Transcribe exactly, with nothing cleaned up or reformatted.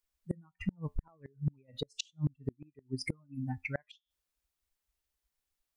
The nocturnal prowler whom we had just shown to the reader was going in that direction.